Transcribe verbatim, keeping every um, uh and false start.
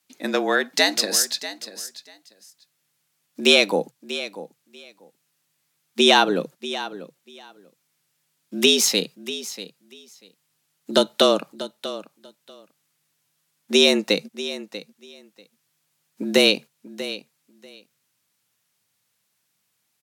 in the word dentist. Diego, Diego, Diego. Diablo, diablo, diablo. Dice, dice, dice. Doctor, doctor, doctor. Diente, diente, diente. De, de, de.